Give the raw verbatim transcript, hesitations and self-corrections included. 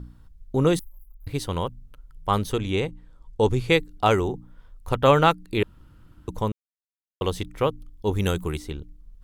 ঊনৈশ সাতাশী চনত পাঞ্চোলীয়ে অভিষেক আৰু খতৰনাক ইৰাদা দুখন চলচ্চিত্ৰত অভিনয় কৰিছিল।